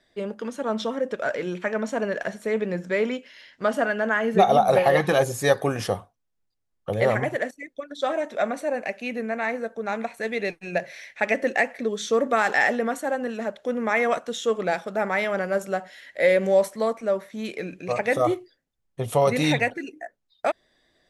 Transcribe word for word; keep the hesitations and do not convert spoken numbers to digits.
يعني ممكن مثلا شهر تبقى الحاجة مثلا الأساسية بالنسبة لي، مثلا إن أنا عايزة لا لا، أجيب الحاجات الاساسيه كل شهر، خلينا الحاجات نقول. الأساسية كل شهر. هتبقى مثلا أكيد إن أنا عايزة أكون عاملة حسابي للحاجات الأكل والشرب على الأقل، مثلا اللي هتكون معايا وقت الشغل هاخدها معايا وأنا نازلة. آه، مواصلات لو في ال- صح الحاجات صح. دي. دي الفواتير. الحاجات